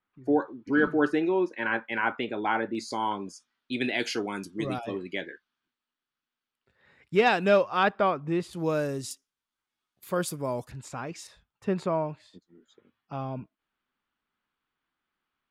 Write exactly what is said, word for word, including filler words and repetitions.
four, three or four singles, and I and I think a lot of these songs, even the extra ones, really right. flow together. Yeah, no, I thought this was, first of all, concise. Ten songs. Um,